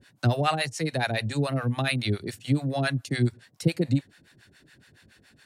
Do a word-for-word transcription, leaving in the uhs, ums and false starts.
Now, while I say that, I do want to remind you, if you want to take a deep